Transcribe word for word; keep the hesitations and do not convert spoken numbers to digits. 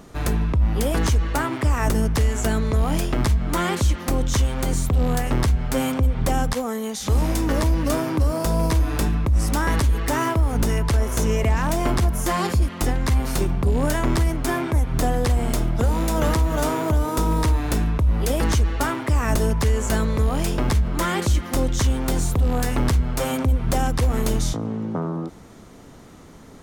Лечу по МКАДу, ты за мной. Мальчик, лучше не стой, ты не догонишь. Бум-бум-бум-бум. Смотри, кого ты потерял. Я под софитами фигурами до Нетали. Рум-рум-рум-рум. Лечу по МКАДу, ты за мной. Мальчик, лучше не стой, ты не догонишь.